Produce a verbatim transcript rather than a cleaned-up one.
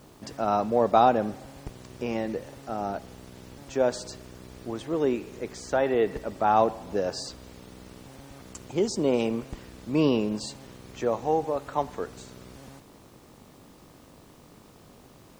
uh, more about him, and uh, just was really excited about this. His name means Jehovah comforts.